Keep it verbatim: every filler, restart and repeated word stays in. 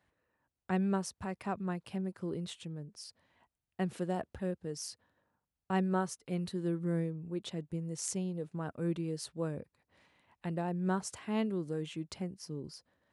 I must pack up my chemical instruments, and for that purpose I must enter the room which had been the scene of my odious work, and I must handle those utensils